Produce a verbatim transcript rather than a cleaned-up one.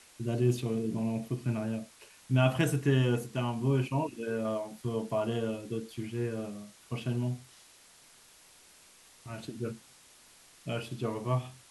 d'aller sur dans l'entrepreneuriat. Mais après, c'était c'était un beau échange et euh, on peut en parler euh, d'autres sujets euh, prochainement. Ah, je te dis, ah, je te dis au revoir.